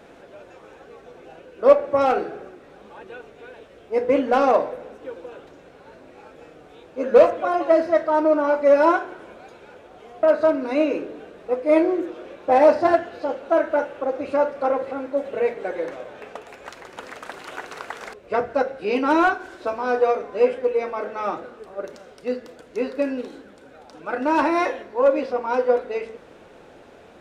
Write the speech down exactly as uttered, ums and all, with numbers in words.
लोकपाल ये बिल लाओ कि लोकपाल जैसे कानून आ गया परसेंट नहीं, लेकिन पैंसठ सत्तर तक प्रतिशत करप्शन को ब्रेक लगेगा। जब तक जीना समाज और देश के लिए मरना, और जिस जिस दिन मरना है वो भी समाज और देश